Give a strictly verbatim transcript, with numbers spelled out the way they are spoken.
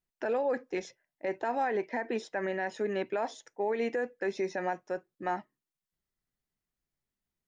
Ta lootis, et avalik häbistamine sunnib last koolitööd tõsisemalt võtma.